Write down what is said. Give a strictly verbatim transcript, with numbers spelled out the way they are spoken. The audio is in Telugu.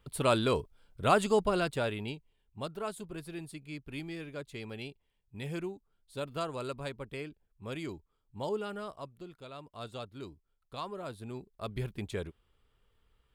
సంవత్సరాల్లో రాజగోపాలాచారిని మద్రాసు ప్రెసిడెన్సీకి ప్రీమియర్గా చేయమని నెహ్రూ, సర్దార్ వల్లభాయ్ పటేల్ మరియు మౌలానా అబుల్ కలాం ఆజాద్లు కామరాజ్ను అభ్యర్థించారు.